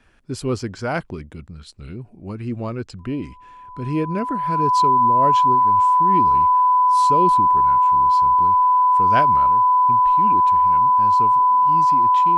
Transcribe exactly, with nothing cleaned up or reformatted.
This was exactly, goodness knew, what he wanted to be, but he had never had it so largely and freely, so supernaturally simply, for that matter, imputed to him as of easy achievement.